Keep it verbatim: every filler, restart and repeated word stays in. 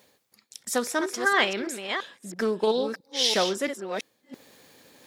So sometimes Google shows it